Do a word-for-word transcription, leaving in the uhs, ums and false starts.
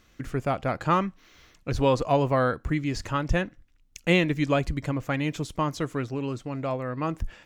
food for thought dot com, as well as all of our previous content. And if you'd like to become a financial sponsor for as little as one dollar a month,